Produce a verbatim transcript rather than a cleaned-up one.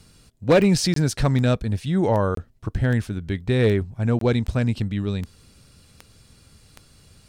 Wedding season is coming up, and if you are preparing for the big day, I know wedding planning can be really